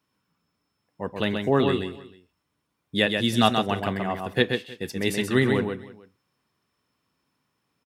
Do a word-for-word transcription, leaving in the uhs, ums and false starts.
or playing, playing poorly. poorly. Yet, Yet he's, he's not, not the one coming off the pitch. It's, it's Mason, Mason Greenwood. Greenwood.